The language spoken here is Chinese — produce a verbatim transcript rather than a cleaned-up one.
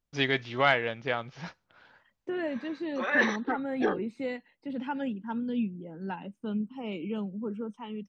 是一个局外人这样子。对，就是可能他们有一些，就是他们以他们的语言来分配任务，或者说参与